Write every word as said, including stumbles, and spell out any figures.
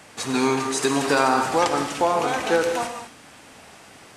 C'était monté à quoi, vingt-trois, vingt-quatre?